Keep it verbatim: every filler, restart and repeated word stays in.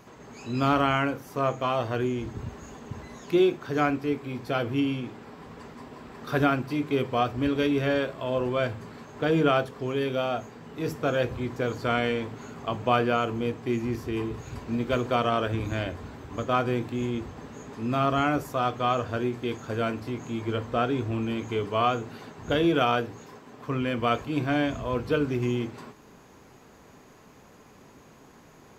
नारायण साकार हरि के खजांचे की चाबी खजांची के पास मिल गई है और वह कई राज खोलेगा। इस तरह की चर्चाएं अब बाज़ार में तेज़ी से निकल कर आ रही हैं। बता दें कि नारायण साकार हरि के खजांची की गिरफ्तारी होने के बाद कई राज खुलने बाकी हैं और जल्द ही